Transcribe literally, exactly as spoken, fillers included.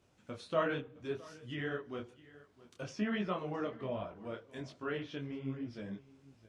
I've started this year with a series on the Word of God, what inspiration means and